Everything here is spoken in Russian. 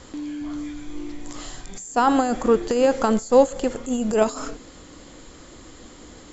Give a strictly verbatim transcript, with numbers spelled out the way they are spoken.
самые крутые концовки в играх